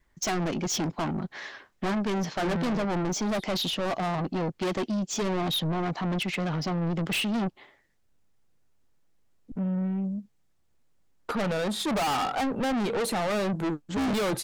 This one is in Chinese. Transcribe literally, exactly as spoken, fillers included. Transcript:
这样的一个情况嘛。然后变反而变成我们现在开始说呃有别的意见啊什么的，他们就觉得好像有点不适应。嗯，可能是吧。哎、啊，那你我想问，比如说你有